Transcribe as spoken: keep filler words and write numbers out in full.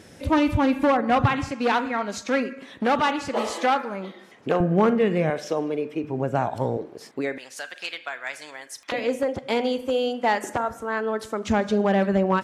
twenty twenty-four, nobody should be out here on the street. Nobody should be struggling. No wonder there are so many people without homes. We are being suffocated by rising rents. There isn't anything that stops landlords from charging whatever they want.